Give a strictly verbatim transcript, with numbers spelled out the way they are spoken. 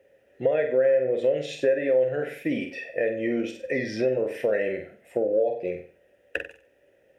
My gran was unsteady on her feet and used a Zimmer frame for walking.